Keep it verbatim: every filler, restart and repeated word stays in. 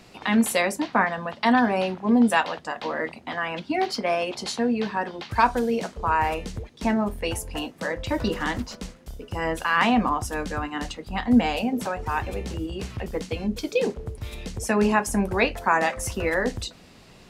I'm Sarah Smith Barnum with N R A Women's Outlook dot org, and I am here today to show you how to properly apply camo face paint for a turkey hunt, because I am also going on a turkey hunt in May, and so I thought it would be a good thing to do. So we have some great products here